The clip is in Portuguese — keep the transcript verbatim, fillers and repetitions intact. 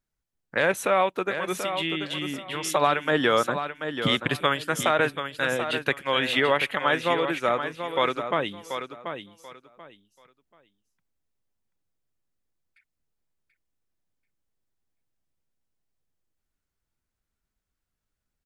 Essa alta demanda assim, de, de, de um salário melhor, né? Que principalmente nessa área eh, de tecnologia eu acho que é mais valorizado fora do país.